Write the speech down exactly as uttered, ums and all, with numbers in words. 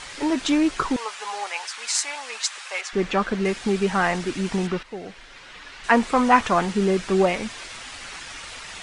In the dewy cool of the mornings we soon reached the place where Jock had left me behind the evening before, and from that on he led the way.